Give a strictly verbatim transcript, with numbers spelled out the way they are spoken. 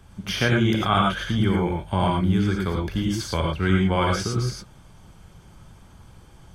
Celli a Trio or musical piece for three voices